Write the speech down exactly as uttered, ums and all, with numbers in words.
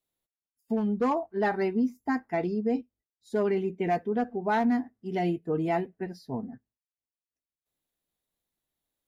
Fundó la revista Caribe sobre literatura cubana y la editorial Persona.